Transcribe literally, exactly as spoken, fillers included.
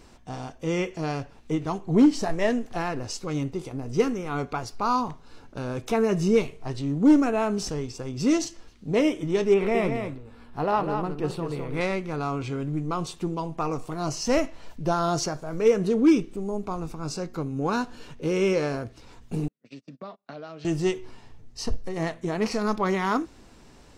Euh, et, euh, et donc, oui, ça mène à la citoyenneté canadienne et à un passeport euh, canadien. Elle dit, oui, madame, ça, ça existe, mais il y a des règles. règles. Alors, Alors, elle me demande quelles sont les règles. Alors, je lui demande si tout le monde parle français dans sa famille. Elle me dit, oui, tout le monde parle français comme moi. Et euh, j'ai dit, bon, alors j'ai dit, il y a un excellent programme.